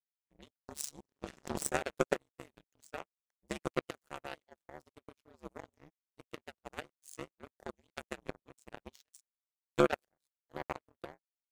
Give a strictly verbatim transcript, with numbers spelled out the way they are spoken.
mais aussi de tout ça, la totalité de tout ça, dès que quelqu'un travaille en France, dès que quelque chose est vendu, dès que quelqu'un travaille, c'est le produit intérieur brut, c'est la richesse de la France. On en parle tout le temps,